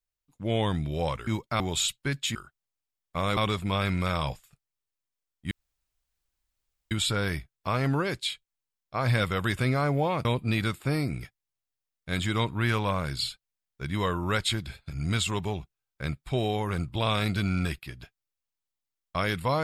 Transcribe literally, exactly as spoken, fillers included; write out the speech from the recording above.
warm water. You, I will spit you out of my mouth. You, you say, I am rich. I have everything I want. I don't need a thing. And you don't realize that you are wretched and miserable and poor and blind and naked. I advise